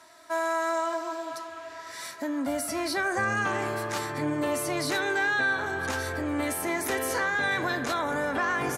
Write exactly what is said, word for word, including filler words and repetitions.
And this is your life, and this is your love, and this is the time we're gonna rise.